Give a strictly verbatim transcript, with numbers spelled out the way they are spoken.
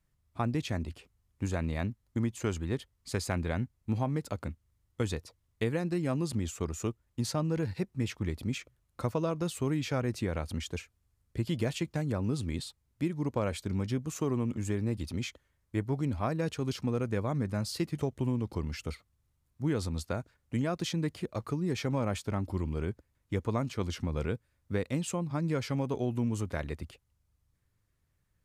Hande Çendik. Düzenleyen Ümit Sözbilir, seslendiren Muhammed Akın. Özet: Evrende yalnız mıyız sorusu insanları hep meşgul etmiş, kafalarda soru işareti yaratmıştır. Peki gerçekten yalnız mıyız? Bir grup araştırmacı bu sorunun üzerine gitmiş ve bugün hala çalışmalara devam eden SETI topluluğunu kurmuştur. Bu yazımızda dünya dışındaki akıllı yaşamı araştıran kurumları, yapılan çalışmaları ve en son hangi aşamada olduğumuzu derledik.